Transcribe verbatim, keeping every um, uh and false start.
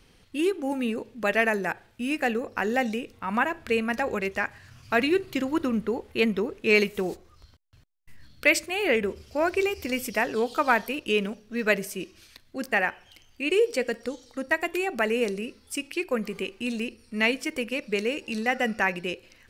ಈ ಭೂಮಿಯು ಬರಡಲ್ಲ, ಈಗಲೂ ಅಲ್ಲಲ್ಲಿ ಅಮರ ಪ್ರೇಮದ ಹೊಡೆತ ಹರಿಯುತ್ತಿರುವುದುಂಟು ಎಂದು ಹೇಳಿತು. ಪ್ರಶ್ನೆ ಎರಡು. ಕೋಗಿಲೆ ತಿಳಿಸಿದ ಲೋಕವಾರ್ತೆ ಏನು? ವಿವರಿಸಿ. ಉತ್ತರ. ಇಡೀ ಜಗತ್ತು ಕೃತಕತೆಯ ಬಲೆಯಲ್ಲಿ ಸಿಕ್ಕಿಕೊಂಡಿದೆ. ಇಲ್ಲಿ ನೈಜತೆಗೆ ಬೆಲೆ ಇಲ್ಲದಂತಾಗಿದೆ.